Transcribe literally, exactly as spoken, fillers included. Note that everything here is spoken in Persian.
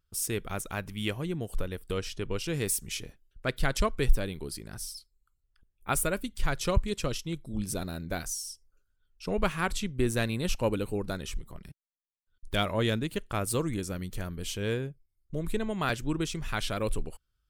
سب از ادویه‌های مختلف داشته باشه حس میشه و کچاپ بهترین گزینه است. از طرفی کچاپ یه چاشنی گول زننده است. شما به هر چی بزنینش قابل خوردنش میکنه. در آینده که غذا روی زمین کم بشه، ممکنه ما مجبور بشیم حشرات رو بخوریم.